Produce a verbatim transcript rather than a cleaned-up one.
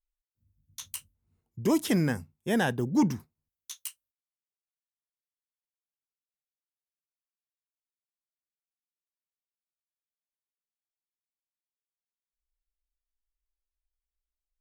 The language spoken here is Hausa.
Dokin nan yana da gudu.